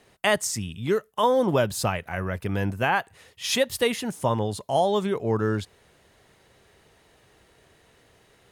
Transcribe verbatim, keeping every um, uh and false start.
Etsy, your own website, I recommend that. ShipStation funnels all of your orders